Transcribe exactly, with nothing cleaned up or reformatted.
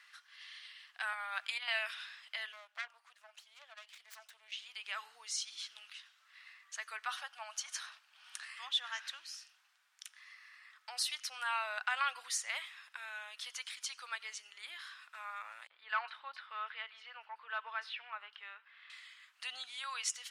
Euh, et euh, elle parle beaucoup de vampires, elle a écrit des anthologies, des garous aussi, donc ça colle parfaitement au titre. Bonjour à tous. Ensuite, on a euh, Alain Grousset, euh, qui était critique au magazine Lire. Euh, il a entre autres euh, réalisé donc, en collaboration avec euh, Denis Guillot et Stéphane